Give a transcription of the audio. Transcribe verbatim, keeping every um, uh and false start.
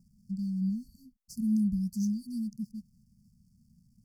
Да, ну, все равно было тяжело на отдыхе.